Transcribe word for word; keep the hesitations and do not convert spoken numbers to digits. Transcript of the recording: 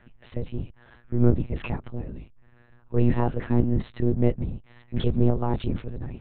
said he, removing his cap politely. "Will you have the kindness to admit me, and give me a lodging for the night?"